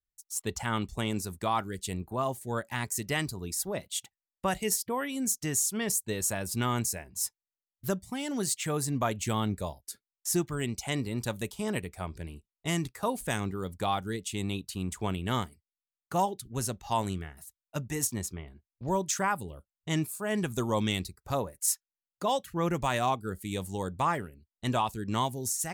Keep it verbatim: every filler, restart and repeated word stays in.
The town plans of Godrich and Guelph were accidentally switched, but historians dismiss this as nonsense. The plan was chosen by John Galt, superintendent of the Canada Company and co-founder of Godrich in eighteen twenty-nine. Galt was a polymath, a businessman, world traveler, and friend of the Romantic poets. Galt wrote a biography of Lord Byron and authored novels